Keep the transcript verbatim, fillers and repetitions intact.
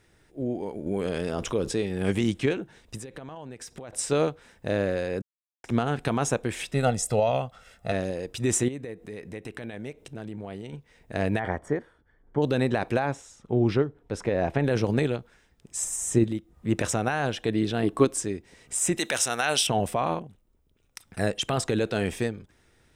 ou, ou euh, en tout cas, tu sais, un véhicule, puis dire comment on exploite ça, euh, comment ça peut fitter dans l'histoire, euh, puis d'essayer d'être, d'être économique dans les moyens euh, narratifs pour donner de la place au jeu. Parce qu'à la fin de la journée, là, c'est les, les personnages que les gens écoutent. C'est, si tes personnages sont forts, euh, je pense que là, tu as un film.